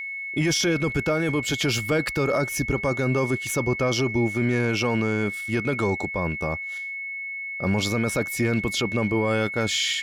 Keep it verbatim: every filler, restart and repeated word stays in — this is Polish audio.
I jeszcze jedno pytanie, bo przecież wektor akcji propagandowych i sabotaży był wymierzony w jednego okupanta. A może zamiast akcji N potrzebna była jakaś